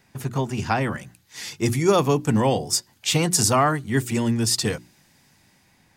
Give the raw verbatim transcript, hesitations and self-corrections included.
difficulty hiring. If you have open roles, chances are you're feeling this too.